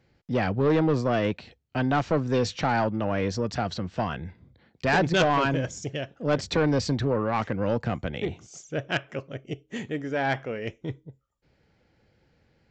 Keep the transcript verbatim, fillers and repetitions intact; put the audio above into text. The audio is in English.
Yeah, William was like, enough of this child noise. Let's have some fun. Dad's enough gone. This, yeah. Let's turn this into a rock and roll company. Exactly. Exactly.